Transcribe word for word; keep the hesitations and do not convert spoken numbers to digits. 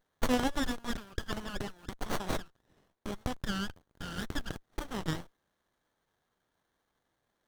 കോമരമ്മ റോഡുകളിലൂടെ ഓടിച്ച ശേഷം എന്റെ കാർ ആകെ നഷ്ടമാണ്.